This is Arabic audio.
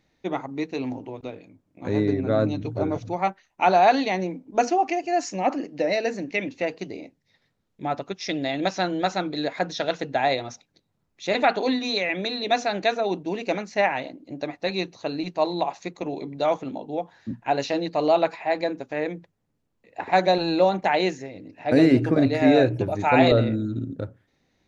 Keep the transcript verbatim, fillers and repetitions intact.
يبقى حبيت الموضوع ده، يعني انا احب ايه ان الدنيا بعد؟ تبقى مفتوحه على الاقل يعني. بس هو كده كده الصناعات الابداعيه لازم تعمل فيها كده يعني. ما اعتقدش ان يعني مثلا مثلا بال- حد شغال في الدعايه مثلا، مش هينفع تقول لي اعمل لي مثلا كذا واديهولي كمان ساعه. يعني انت محتاج تخليه يطلع فكره وابداعه في الموضوع علشان يطلع لك حاجه، انت فاهم، حاجه اللي هو انت عايزها، يعني الحاجه اي اللي تبقى يكون ليها كرياتيف، تبقى يطلع فعاله يعني. ال...